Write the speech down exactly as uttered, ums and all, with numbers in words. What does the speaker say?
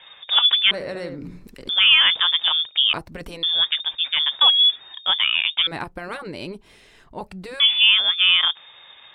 Eller att Britin med up and running. Och du